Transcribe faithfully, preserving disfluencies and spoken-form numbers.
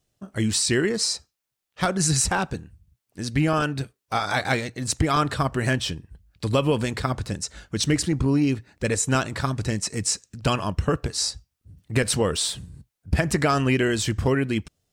Are you serious? How does this happen? It's beyond, uh, I, I, it's beyond comprehension. The level of incompetence, which makes me believe that it's not incompetence, it's done on purpose. It gets worse. Pentagon leaders reportedly